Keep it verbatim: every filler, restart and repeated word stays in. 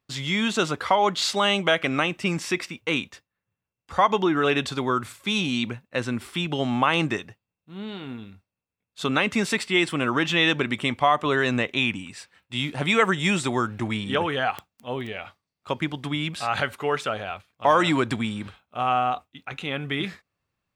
was used as a college slang back in nineteen sixty-eight, probably related to the word phoebe, as in feeble-minded. Hmm. So nineteen sixty-eight is when it originated, but it became popular in the eighties. Do you have you ever used the word dweeb? Oh, yeah. Oh, yeah. Call people dweebs? Uh, of course I have. Uh, Are you a dweeb? Uh, I can be.